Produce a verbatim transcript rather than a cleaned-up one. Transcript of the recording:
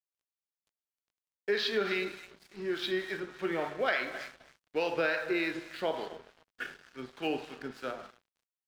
issue he, he or she isn't putting on weight, well, there is trouble. There's cause for concern.